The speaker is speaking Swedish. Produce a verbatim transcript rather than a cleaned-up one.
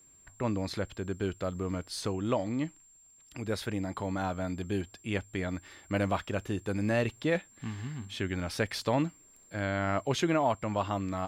då hon släppte debutalbumet So Long. Och dessförinnan kom även debut-E P:n med den vackra titeln Närke mm. tjugohundrasexton. Uh, och tjugohundraarton var Hanna